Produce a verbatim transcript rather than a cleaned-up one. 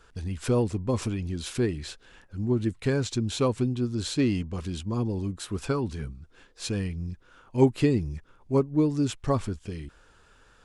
and he fell to buffeting his face, and would have cast himself into the sea, but his Mamelukes withheld him, saying, O king, what will this profit thee?